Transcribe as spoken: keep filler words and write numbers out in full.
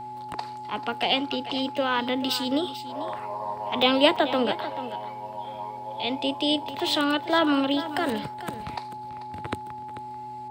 Apakah entity itu ada di sini? Ada yang lihat atau enggak? Entity itu sangatlah mengerikan.